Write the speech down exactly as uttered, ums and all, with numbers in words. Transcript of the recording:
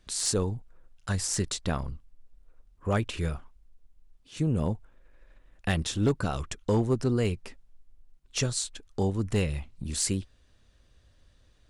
So I sit down, right here, you know, and look out over the lake. Just over there, you see.